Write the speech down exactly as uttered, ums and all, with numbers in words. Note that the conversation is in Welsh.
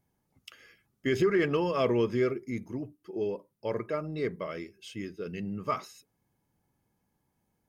Beth yw'r enw a roddir i grŵp o organebau sydd yn unfath?